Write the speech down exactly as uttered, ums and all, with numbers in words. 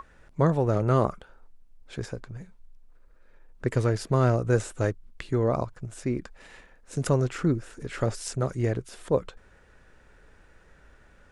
Marvel thou not, she said to me, because I smile at this thy puerile conceit, since on the truth it trusts not yet its foot.